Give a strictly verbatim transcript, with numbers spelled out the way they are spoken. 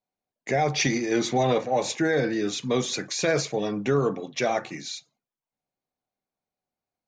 Gauci is one of Australia's most successful and durable jockeys.